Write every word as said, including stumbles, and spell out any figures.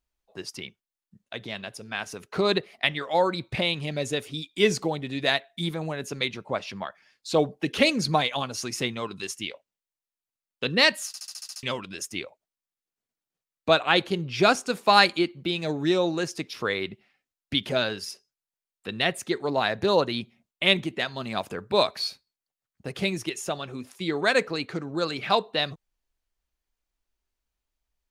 this team. Again, that's a massive could, and you're already paying him as if he is going to do that, even when it's a major question mark. So the Kings might honestly say no to this deal. The Nets, no to this deal. But I can justify it being a realistic trade because the Nets get reliability and get that money off their books. The Kings get someone who theoretically could really help them.